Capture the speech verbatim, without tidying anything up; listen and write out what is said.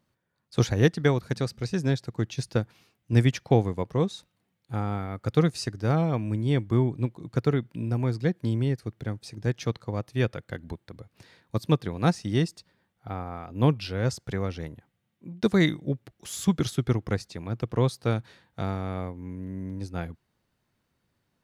Слушай, а я тебя вот хотел спросить, знаешь, такой чисто новичковый вопрос, а, который всегда мне был, ну, к- который, на мой взгляд, не имеет вот прям всегда четкого ответа, как будто бы. Вот смотри, у нас есть а, Node.js приложение. Давай уп- супер-супер упростим. Это просто, а, м, не знаю,